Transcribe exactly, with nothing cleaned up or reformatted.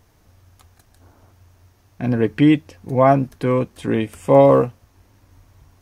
and repeat one, two, three, four,